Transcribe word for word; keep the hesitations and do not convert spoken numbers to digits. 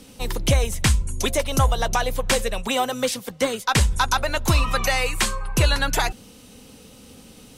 ain't for K's. We taking over like Bali for president. We on a mission for days. I've been, I've been a queen for days, killing them tracks.